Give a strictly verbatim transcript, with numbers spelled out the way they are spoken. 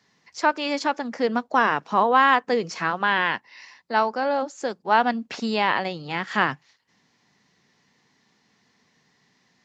ชอบที่จะชอบกลางคืนมากกว่าเพราะว่าตื่นเช้ามาเราก็รู้สึกว่ามันเพลียอะไรอย่างเงี้ยค่ะ